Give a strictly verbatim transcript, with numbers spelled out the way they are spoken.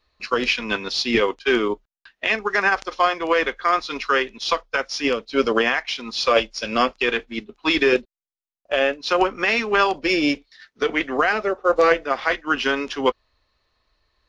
concentration in the C O two, and we're going to have to find a way to concentrate and suck that C O two to the reaction sites and not get it be depleted. And so it may well be that we'd rather provide the hydrogen to a